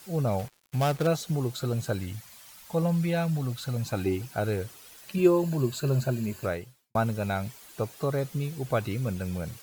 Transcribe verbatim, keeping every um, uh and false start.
उनाव माद्रास मुलुगसोलोंसालि, कलम्बिया मुलुगसोलोंसालि आरो कीअ मुलुगसोलोंसालिनिफ्राय मानगोनां डक्टरेटनि उपाधि मोनदोंमोन।